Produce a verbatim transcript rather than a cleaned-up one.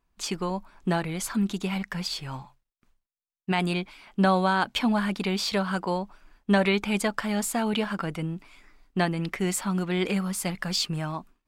치고 너를 섬기게 할 것이요 만일 너와 평화하기를 싫어하고 너를 대적하여 싸우려 하거든 너는 그 성읍을 에워쌀 것이며